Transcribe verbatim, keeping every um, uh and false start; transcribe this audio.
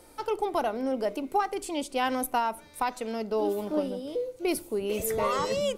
Dacă îl cumpărăm, nu-l gătim, poate cine știe, anul ăsta facem noi două un biscuiți. Biscuiți.